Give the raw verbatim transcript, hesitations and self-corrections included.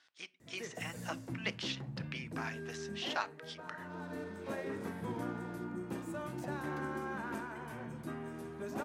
It is an affliction to be by this shopkeeper.